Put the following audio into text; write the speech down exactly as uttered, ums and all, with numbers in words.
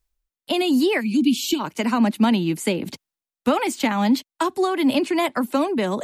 In a year, you'll be shocked at how much money you've saved. Bonus challenge, upload an internet or phone bill